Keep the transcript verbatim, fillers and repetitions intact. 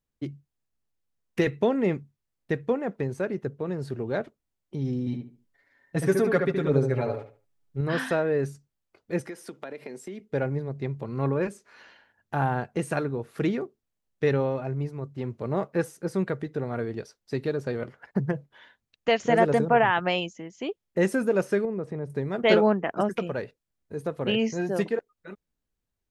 Y te pone, te pone a pensar y te pone en su lugar. Y es que es un capítulo desgarrador. No sabes, es que es su pareja en sí, pero al mismo tiempo no lo es. Ah, es algo frío, pero al mismo tiempo, ¿no? Es, es un capítulo maravilloso. Si quieres ahí verlo. Es de Tercera la segunda temporada, temporada. me dices, ¿sí? Ese es de la segunda, si no estoy mal, pero Segunda, es que ok. está por ahí. Está por ahí. Eh, Si Listo. quieres verlo,